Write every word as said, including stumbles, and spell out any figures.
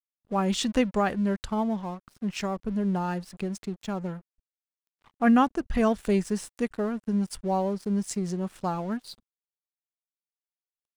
Why should they brighten their tomahawks and sharpen their knives against each other? Are not the pale faces thicker than the swallows in the season of flowers?